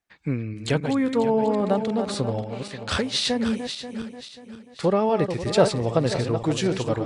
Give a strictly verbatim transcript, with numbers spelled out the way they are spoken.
うん、逆を言うと、なんとなくその、会社に囚われてて、じゃあそのわかんないですけど、ろくじゅうとか